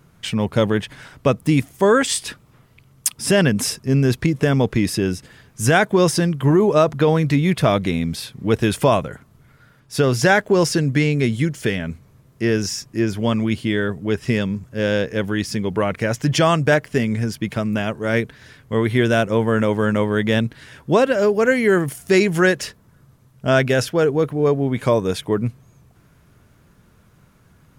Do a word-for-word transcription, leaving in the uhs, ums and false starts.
national coverage. But the first sentence in this Pete Thamel piece is, Zach Wilson grew up going to Utah games with his father. So Zach Wilson being a Ute fan is is one we hear with him uh, every single broadcast. The John Beck thing has become that, right? Where we hear that over and over and over again. What uh, what are your favorite, uh, I guess, what, what what will we call this, Gordon?